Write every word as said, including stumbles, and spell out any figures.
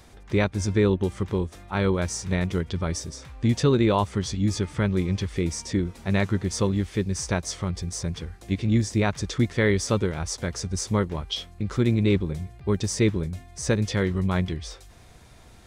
The app is available for both iOS and Android devices. The utility offers a user-friendly interface too, and aggregates all your fitness stats front and center. You can use the app to tweak various other aspects of the smartwatch, including enabling or disabling sedentary reminders.